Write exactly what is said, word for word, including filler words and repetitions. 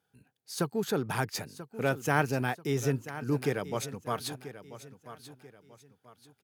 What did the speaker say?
सकुशल भाग्छन् र चारजना एजेन्ट लुकेर बस्नुपर्छ।